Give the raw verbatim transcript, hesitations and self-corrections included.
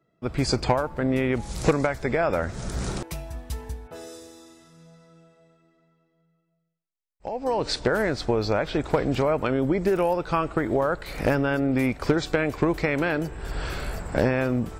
The piece of tarp and you, you put them back together. Overall experience was actually quite enjoyable. I mean, we did all the concrete work, and then the ClearSpan crew came in, and